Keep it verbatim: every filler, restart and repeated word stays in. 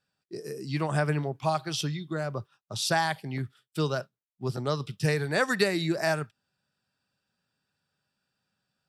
you don't have any more pockets, so you grab a, a sack and you fill that with another potato, and every day you add a